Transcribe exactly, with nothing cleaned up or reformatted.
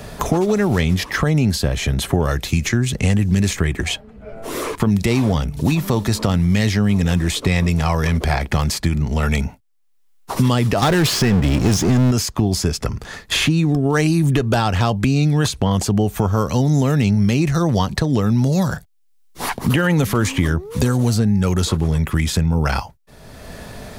Corwin arranged training sessions for our teachers and administrators. From day one, we focused on measuring and understanding our impact on student learning. My daughter Cindy is in the school system. She raved about how being responsible for her own learning made her want to learn more. During the first year, there was a noticeable increase in morale.